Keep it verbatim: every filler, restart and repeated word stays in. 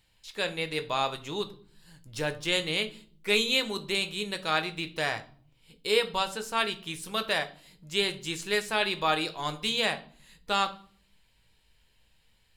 करने दे बावजूद, जज्जै ने केइयें मुद्दें गी नकारी दित्ता ऐ। एह् बस्स साढ़ी किस्मत ऐ जे जिसलै साढ़ी बारी औंदी ऐ तां